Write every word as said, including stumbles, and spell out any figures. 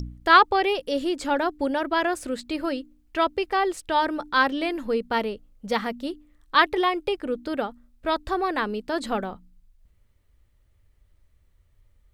ତା'ପରେ ଏହି ଝଡ଼ ପୁନର୍ବାର ସୃଷ୍ଟି ହୋଇ ଟ୍ରପିକାଲ୍ ଷ୍ଟର୍ମ ଆର୍ଲେନ୍ ହୋଇପାରେ, ଯାହାକି ଆଟଲାଣ୍ଟିକ୍ ଋତୁର ପ୍ରଥମ ନାମିତ ଝଡ଼ ।